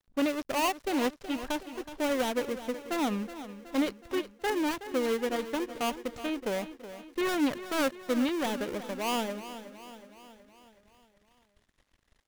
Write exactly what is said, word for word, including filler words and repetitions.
When it was all finished, he pressed the toy rabbit with his thumb, and it squeaked so naturally that I jumped off the table, fearing at first the new rabbit was alive.